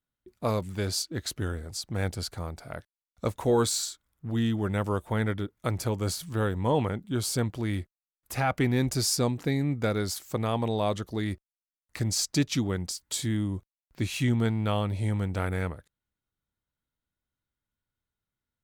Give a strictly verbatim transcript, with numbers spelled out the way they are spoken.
of this experience, mantis contact. Of course, we were never acquainted until this very moment. You're simply tapping into something that is phenomenologically constituent to the human, non-human dynamic.